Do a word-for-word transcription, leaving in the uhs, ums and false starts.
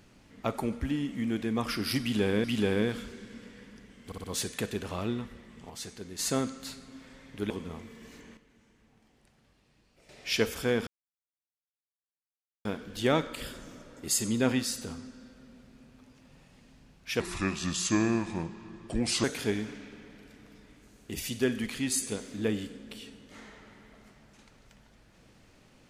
accomplit une démarche jubilaire, jubilaire dans cette cathédrale, en cette année sainte de l'Ordre. Chers frères, diacres et séminaristes, chers frères et sœurs consacrés et fidèles du Christ laïque,